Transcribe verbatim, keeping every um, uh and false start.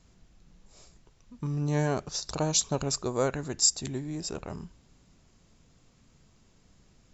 мне страшно разговаривать с телевизором